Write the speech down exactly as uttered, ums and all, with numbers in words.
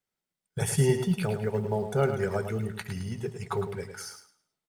La cinétique environnementale des radionucléides est complexe.